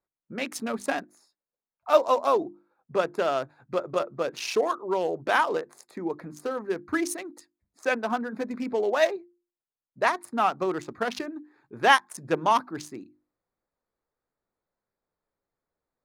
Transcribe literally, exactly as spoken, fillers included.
Makes no sense. Oh, oh, oh, but, uh, but but but short roll ballots to a conservative precinct, send one hundred fifty people away? That's not voter suppression, that's democracy.